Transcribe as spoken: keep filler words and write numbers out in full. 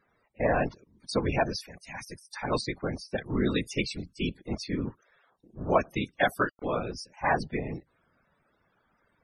And so we have this fantastic title sequence that really takes you deep into what the effort was, has been,